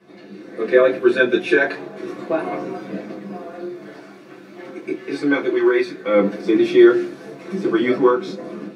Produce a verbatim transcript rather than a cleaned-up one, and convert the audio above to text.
Okay, I'd like to present the check. Wow. Is the amount that we raised uh, say this year? Is it for YouthWorks?